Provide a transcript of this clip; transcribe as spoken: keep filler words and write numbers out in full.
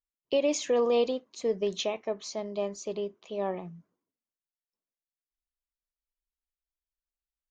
It is related to the Jacobson density theorem.